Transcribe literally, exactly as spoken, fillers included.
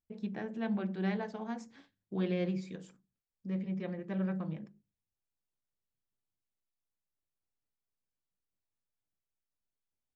quitas la envoltura de las hojas, huele delicioso. Definitivamente te lo recomiendo.